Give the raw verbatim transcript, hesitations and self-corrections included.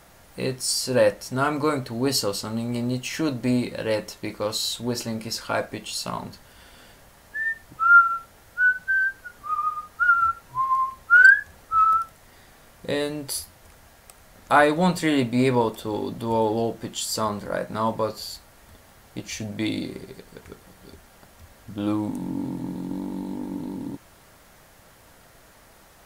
It's red. Now I'm going to whistle something and it should be red because whistling is high-pitched sound. And I won't really be able to do a low-pitched sound right now, but it should be blue.